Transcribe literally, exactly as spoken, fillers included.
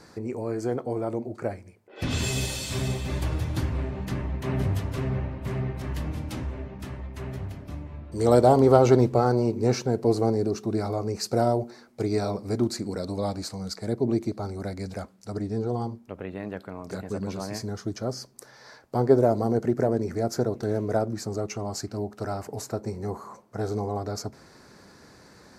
O S N ohľadom Ukrajiny. Milé dámy, vážení páni, dnešné pozvanie do štúdia hlavných správ prijal vedúci úradu vlády Slovenskej republiky, pán Juraj Gedra. Dobrý deň želám. Dobrý deň, ďakujem vám pekne za pozvanie. Ďakujeme, že ste si našli čas. Pán Gedra, máme pripravených viacero tém. Rád by som začal asi tou, ktorá v ostatných dňoch rezonovala, dá sa